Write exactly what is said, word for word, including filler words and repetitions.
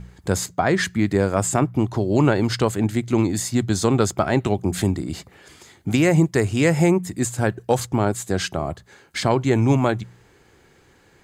Das Beispiel der rasanten Corona-Impfstoffentwicklung ist hier besonders beeindruckend, finde ich. Wer hinterherhängt, ist halt oftmals der Staat. Schau dir nur mal die